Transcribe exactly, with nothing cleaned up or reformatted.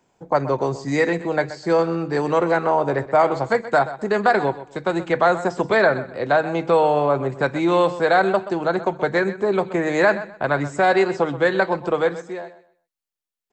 cuando consideren que una acción de un órgano del Estado los afecta. Sin embargo, si estas discrepancias superan el ámbito administrativo, serán los tribunales competentes los que deberán analizar y resolver la controversia.